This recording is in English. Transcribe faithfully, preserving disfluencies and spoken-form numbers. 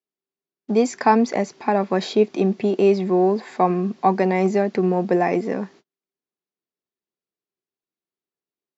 This comes as part of A shift in P A's role from organiser to mobiliser